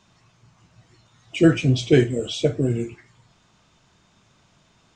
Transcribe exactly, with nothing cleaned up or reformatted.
Church and state are separated.